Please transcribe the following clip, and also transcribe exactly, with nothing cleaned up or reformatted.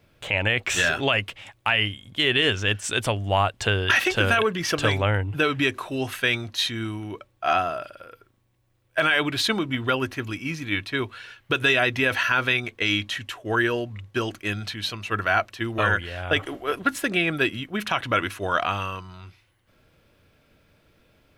mechanics. Yeah. Like I, it is. It's it's a lot to. I think to, that, that would be something to learn. That would be a cool thing to. Uh, and I would assume it would be relatively easy to do too. But the idea of having a tutorial built into some sort of app too, where oh, yeah. like what's the game that you, we've talked about it before? Um,